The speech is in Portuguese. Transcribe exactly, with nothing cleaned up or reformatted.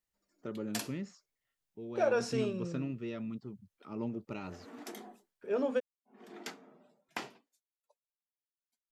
trabalhando com isso? Ou é Cara, algo que não- você não assim, vê a muito a longo prazo? eu não